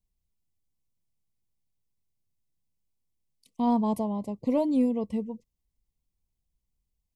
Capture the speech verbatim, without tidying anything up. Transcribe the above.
아, 맞아, 맞아. 그런 이유로 대부분